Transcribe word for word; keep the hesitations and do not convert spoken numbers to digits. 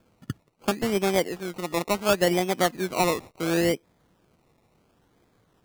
Something again that isn't going to work off, but the young that is all spirit.